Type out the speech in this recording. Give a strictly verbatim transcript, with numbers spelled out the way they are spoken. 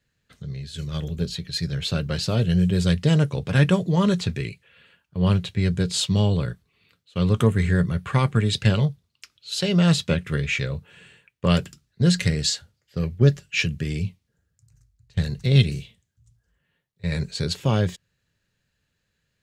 Let me zoom out a little bit so you can see they're side by side, and it is identical, but I don't want it to be. I want it to be a bit smaller. So I look over here at my properties panel, same aspect ratio, but in this case, the width should be ten eighty. And it says five